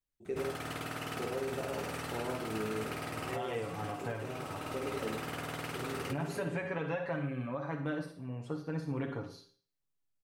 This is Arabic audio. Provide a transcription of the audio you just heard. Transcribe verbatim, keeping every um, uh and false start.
وكده تغير بقى أفكار ونهاية ايوه انا فاهم. وبتاع جامد أوي. نفس الفكرة ده كان واحد بقى اسمه مسلسل تاني اسمه ريكرز.